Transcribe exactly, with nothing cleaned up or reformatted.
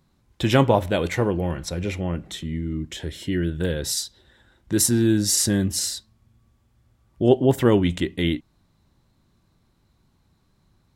to jump off of that with Trevor Lawrence, I just want you to hear this. This is since we'll we'll throw week eight.